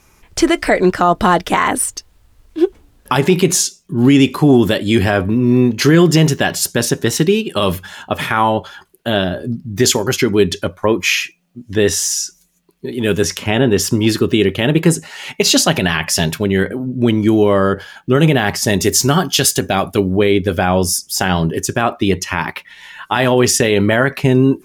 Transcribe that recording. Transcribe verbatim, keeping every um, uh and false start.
to the Curtain Call podcast. I think it's really cool that you have n- drilled into that specificity of of how uh, this orchestra would approach this, you know, this canon, this musical theater canon, because it's just like an accent. When you're when you're learning an accent, it's not just about the way the vowels sound; it's about the attack. I always say American